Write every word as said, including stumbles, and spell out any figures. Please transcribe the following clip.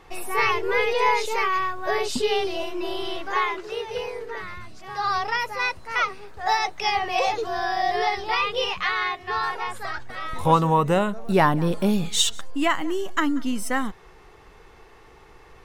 سرمایه‌شا و شیرینی باندې دل خانواده یعنی عشق، یعنی انگیزه.